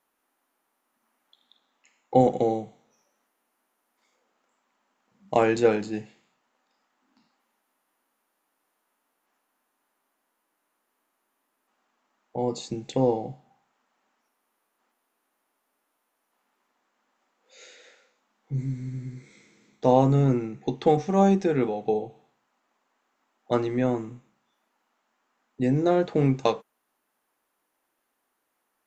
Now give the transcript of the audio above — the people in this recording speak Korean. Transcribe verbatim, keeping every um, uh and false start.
어, 어. 알지, 알지. 아, 진짜. 음, 나는 보통 후라이드를 먹어. 아니면 옛날 통닭.